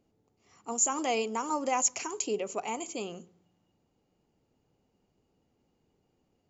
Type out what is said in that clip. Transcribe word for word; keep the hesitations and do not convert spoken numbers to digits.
On Sunday, none of that counted for anything.